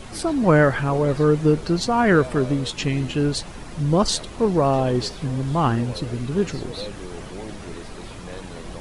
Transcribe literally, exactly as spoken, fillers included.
Somewhere, however, the desire for these changes must arise in the minds of individuals.